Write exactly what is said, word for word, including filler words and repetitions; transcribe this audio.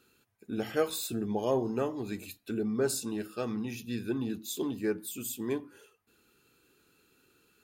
Lḥiɣ s lemɣawna deg tlemmast n yixxamen ijdiden yeṭṭsen gar tsusmi